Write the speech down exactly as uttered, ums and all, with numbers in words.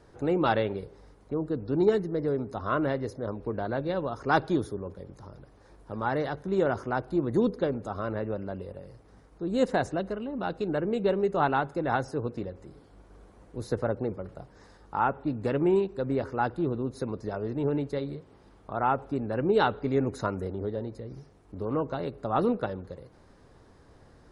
नहीं मारेंगे, क्योंकि दुनिया में जो इम्तहान है जिसमें हमको डाला गया वो अखलाकी उसूलों का इम्तहान है, हमारे अक्ली और अखलाकी वजूद का इम्तहान है जो अल्लाह ले रहे हैं। तो ये फैसला कर लें, बाकी नरमी गर्मी तो हालात के लिहाज से होती रहती है, उससे फ़र्क नहीं पड़ता। आपकी गर्मी कभी अखलाकी हदूद से मुतजाविज़ नहीं होनी चाहिए और आपकी नरमी आपके लिए नुकसानदेह नहीं हो जानी चाहिए। दोनों का एक तवाज़ुन कायम करें।